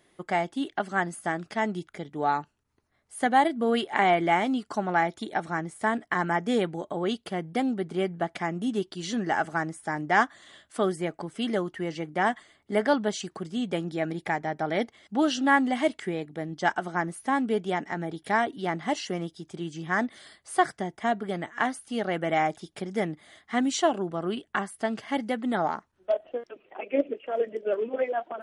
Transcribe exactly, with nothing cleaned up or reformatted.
کۆمەڵایەتی ئەفغانستان کاندید کردووە. سەبارەت بەوەی ئایا لایەنی کۆمەڵایەتی ئەفغانستان ئامادەیە بۆ ئەوەی کە دەنگ بدرێت بە کاندیدێکی ژن لە ئەفغانستاندا، فەوزیە کوفی لە وتوێژێکدا لەگەڵ بەشی کوردی دەنگی ئەمریکادا دەڵێت بۆ ژنان لە هەر کوێیەک بن، جا ئەفغانستان بێت یان ئەمریکا یان هەر شوێنێکی تری جیهان، سەختە تا بگەنە ئاستی ڕێبەرایەتی کردن، هەمیشە ڕوبەڕووی ئاستەنگ هەر دەبنەوە.